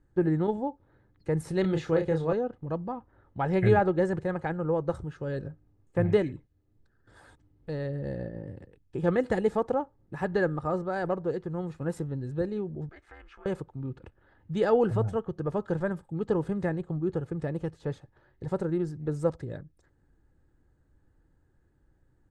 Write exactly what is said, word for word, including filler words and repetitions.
لينوفو، كان سليم شويه كده صغير مربع. وبعد كده جه حلو. بعده الجهاز اللي بكلمك عنه اللي هو الضخم شويه ده، كان ماشي. ديل. آه... كملت عليه فتره لحد لما خلاص بقى برضه لقيت ان هو مش مناسب بالنسبه لي، وبقيت فاهم شويه في الكمبيوتر. دي اول تمام. فتره كنت بفكر فعلا في الكمبيوتر، وفهمت يعني ايه كمبيوتر، وفهمت يعني ايه كارت شاشه. الفتره دي بز- بالظبط يعني.